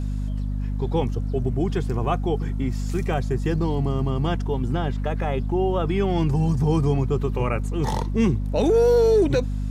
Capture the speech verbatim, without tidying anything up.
Kokomso, obučeš se ovako i slikaš se s jednom ma, mačkom, znaš kakav je ko avion, dvomotorac. Uuu, da